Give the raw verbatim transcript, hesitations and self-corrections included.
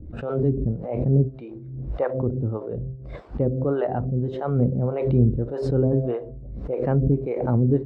Option দেখছেন, এখানে একটি ট্যাপ করতে হবে। ট্যাপ করলে আপনাদের সামনে এমন একটি ইন্টারফেস চলে আসবে। এখান থেকে আমাদের